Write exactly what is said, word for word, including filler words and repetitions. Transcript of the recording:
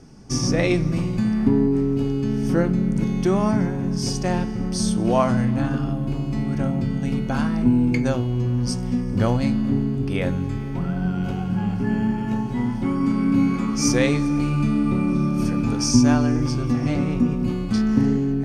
Save me from the doorsteps worn out only by those going in. Save me from the cellars of hate